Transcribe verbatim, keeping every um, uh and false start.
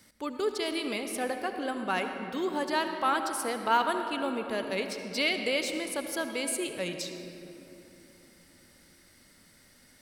पुडुचेरीमे सड़कक लम्बाई दू हजार पाँच सए बावन किलोमीटर अछि जे देशमे सबसँ बेसी अछि।